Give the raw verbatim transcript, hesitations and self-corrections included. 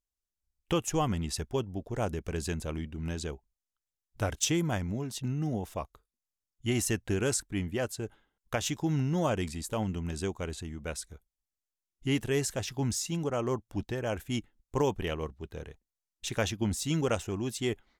Toți oamenii se pot bucura de prezența lui Dumnezeu, dar cei mai mulți nu o fac. Ei se târăsc prin viață ca și cum nu ar exista un Dumnezeu care să iubească. Ei trăiesc ca și cum singura lor putere ar fi propria lor putere și ca și cum singura soluție